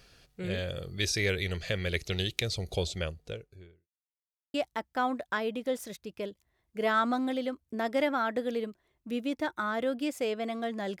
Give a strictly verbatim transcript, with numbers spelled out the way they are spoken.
Mm. Eh, vi ser inom hemelektroniken som konsumenter hur ഈ account ഐഡികൾ സൃഷ്ടിക്കൽ ഗ്രാമങ്ങളിലും നഗരവാർഡുകളിലും വിവിധ ആരോഗ്യ സേവനങ്ങൾ നൽകുന്ന